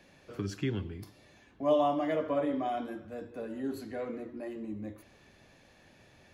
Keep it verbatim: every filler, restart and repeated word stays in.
For the Skeeland meet? Well, um, I got a buddy of mine that, that uh, years ago nicknamed me Mick